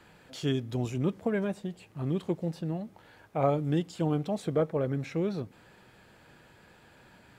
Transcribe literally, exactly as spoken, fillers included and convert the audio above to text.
qui est dans une autre problématique, un autre continent, euh, mais qui en même temps se bat pour la même chose.